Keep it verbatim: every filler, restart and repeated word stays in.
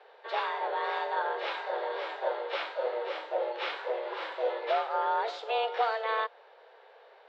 گوش میکنم